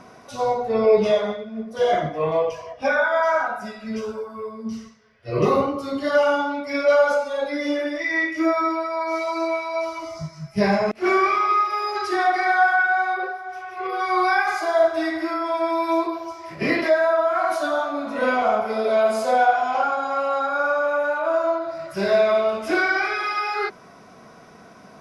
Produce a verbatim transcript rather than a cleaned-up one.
cho cơ nhân tem vào hatiku teruntukkan kerasnya diriku kan ku jaga luas hatiku di dalam samudra perasaan.